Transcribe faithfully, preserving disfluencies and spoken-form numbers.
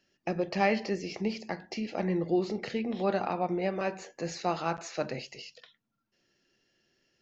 Er beteiligte sich nicht aktiv an den Rosenkriegen, wurde aber mehrmals des Verrats verdächtigt.